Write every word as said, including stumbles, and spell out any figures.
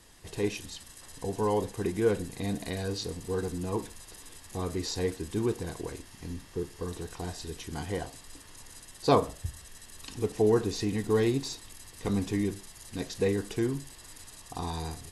Reputations. Overall, they're pretty good, and as a word of note, uh, it'd be safe to do it that way in further classes that you might have. So, look forward to seeing your grades coming to you next day or two. Uh,